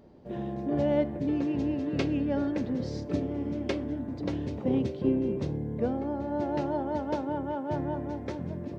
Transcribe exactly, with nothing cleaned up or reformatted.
Let me understand. Thank you, God.